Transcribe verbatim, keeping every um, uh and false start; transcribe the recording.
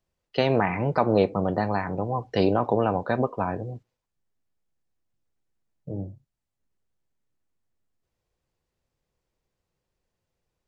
cái mảng công nghiệp mà mình đang làm đúng không, thì nó cũng là một cái bất lợi đúng không? Ừ.